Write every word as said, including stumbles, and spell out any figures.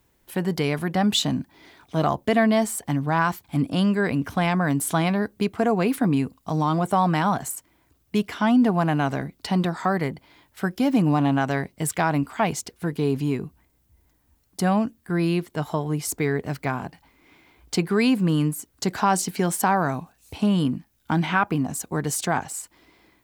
for the day of redemption. Let all bitterness and wrath and anger and clamor and slander be put away from you, along with all malice. Be kind to one another, tender-hearted, forgiving one another as God in Christ forgave you. Don't grieve the Holy Spirit of God. To grieve means to cause to feel sorrow, pain, unhappiness, or distress.